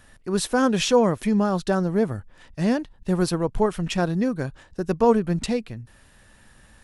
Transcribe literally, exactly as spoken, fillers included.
It was found ashore a few miles down the river, and there was a report from Chattanooga that the boat had been taken.